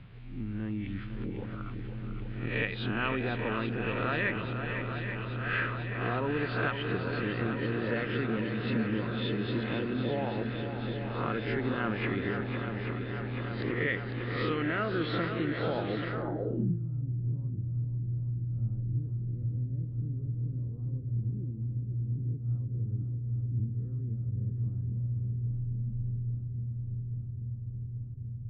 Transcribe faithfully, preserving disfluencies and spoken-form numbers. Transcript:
ninety-four. Okay, so now we got the length of the diagonal. A lot of little steps to this, and, and it's actually going to be too much. So this is kind of involved. A lot of trigonometry here. Okay, so now there's something called